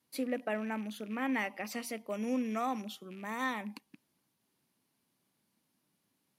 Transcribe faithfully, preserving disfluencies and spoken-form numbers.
posible para una musulmana casarse con un no musulmán.